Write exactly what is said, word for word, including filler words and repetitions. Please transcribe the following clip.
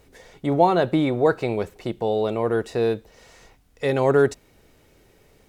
You want to be working with people in order to, in order to